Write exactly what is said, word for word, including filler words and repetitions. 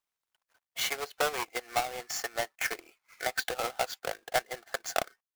She was buried in Marian Cemetery next to her husband and infant son.